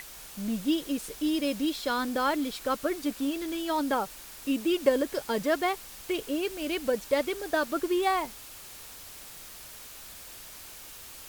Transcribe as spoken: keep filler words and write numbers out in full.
मिगी इस हीरे दी शानदार लिश्का पर जकीन नेईं औंदा! इ'दी डलक अजब ऐ ते एह् मेरे बजटै दे मताबक बी ऐ।